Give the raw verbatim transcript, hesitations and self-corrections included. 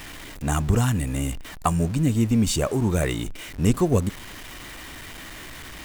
na mbura nene amu nginya gĩthimi cia ũrugarĩ nĩ ikũgwa